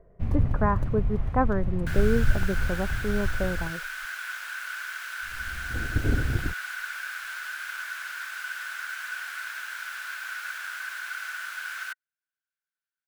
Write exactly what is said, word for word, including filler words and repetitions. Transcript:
This craft was discovered in the days of the terrestrial paradise.